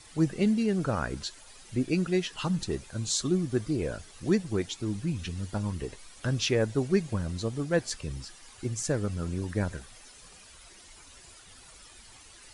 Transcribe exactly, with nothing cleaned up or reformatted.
With Indian guides, the English hunted and slew the deer with which the region abounded, and shared the wigwams of the redskins in ceremonial gatherings.